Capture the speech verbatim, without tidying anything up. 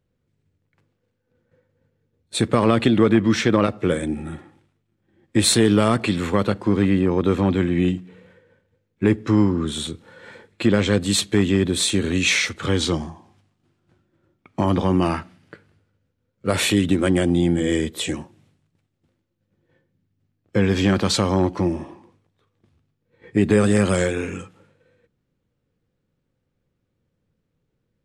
C'est par là qu'il doit déboucher dans la plaine. Et c'est là qu'il voit accourir au-devant de lui l'épouse qu'il a jadis payée de si riches présents. Andromaque, la fille du magnanime Étion. Elle vient à sa rencontre, et derrière elle,